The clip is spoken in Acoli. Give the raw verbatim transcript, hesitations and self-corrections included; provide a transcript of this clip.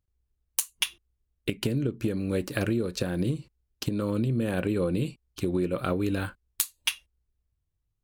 I kin lupiem ngwec aryo cani, kinongo ni me aryo ni kiwilo awila.